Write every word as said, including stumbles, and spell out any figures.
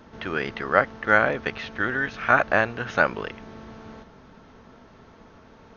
to a direct drive extruder's hot end assembly.